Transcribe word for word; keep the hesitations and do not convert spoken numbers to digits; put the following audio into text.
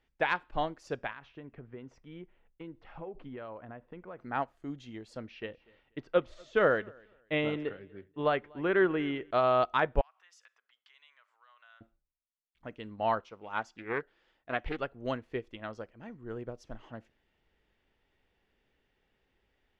Daft Punk, Sebastian Kavinsky in Tokyo, and I think like Mount Fuji or some shit. It's absurd. And like literally, uh, I bought this at the beginning of Rona, like in March of last year, and I paid like one hundred fifty dollars, and I was like, am I really about to spend one hundred fifty dollars?